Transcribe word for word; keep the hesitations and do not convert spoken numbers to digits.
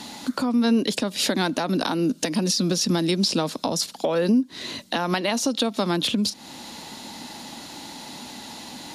gekommen bin. Ich glaube, ich fange damit an, dann kann ich so ein bisschen meinen Lebenslauf ausrollen. Äh, mein erster Job war mein schlimmster